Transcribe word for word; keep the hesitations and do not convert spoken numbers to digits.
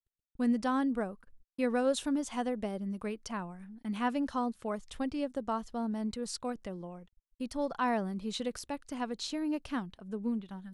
When the dawn broke, he arose from his heather bed in the great tower, and having called forth twenty of the Bothwell men to escort their lord, he told Ireland he should expect to have a cheering account of the wounded on him.